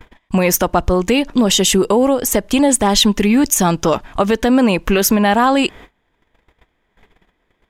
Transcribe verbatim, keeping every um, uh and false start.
Maisto papildai nuo šešių eurų septyniasdešimt trijų centų, o vitaminai plus mineralai